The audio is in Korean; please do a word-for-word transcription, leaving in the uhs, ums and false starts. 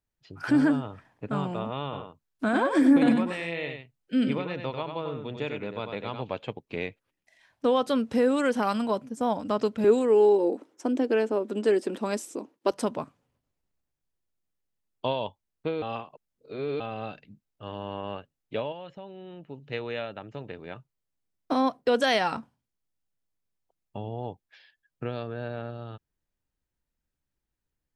진짜 어. 대단하다. 응? 그 이번에 응. 이번에 너가 한번 문제를 내봐. 내가 한번 맞춰볼게. 너가 좀 배우를 잘하는 것 같아서 나도 배우로 선택을 해서 문제를 지금 정했어. 맞춰봐. 어, 그, 아, 으, 아, 어, 여성 부- 배우야, 남성 배우야? 어, 여자야. 어, 그러면